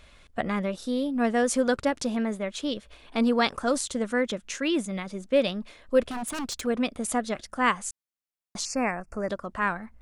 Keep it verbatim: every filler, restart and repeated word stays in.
But neither he nor those who looked up to him as their chief, and who went close to the verge of treason at his bidding, would consent to admit the subject class a share of political power.